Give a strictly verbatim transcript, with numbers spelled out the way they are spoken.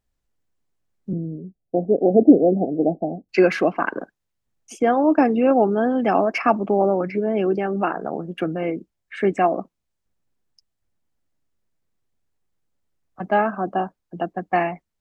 嗯，我会我会挺认同这个话这个说法的。行，我感觉我们聊的差不多了，我这边也有点晚了，我就准备睡觉了。好的，好的，好的，拜拜。